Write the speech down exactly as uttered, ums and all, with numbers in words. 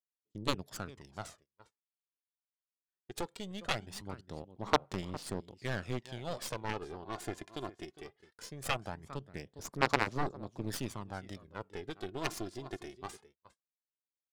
で残されています。直近にかいで絞ると はってんいち とやや平均を下回るような成績となっていて、新三段にとって少なからず苦しい三段リーグになっているというのが数字に出ています。